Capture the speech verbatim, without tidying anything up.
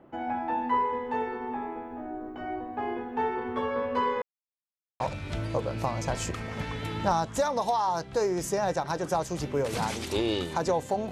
好，课本放了下去。那这样的话，对于实验来讲，他就知道初期不会有压力，嗯，他就疯。